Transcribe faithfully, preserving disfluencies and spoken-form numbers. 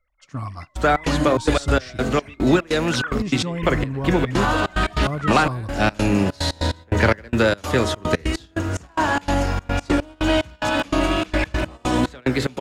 Drama. Williams, és perquè aquí moment ens encarregarem de fer el sorteig. Sabrem qui se'n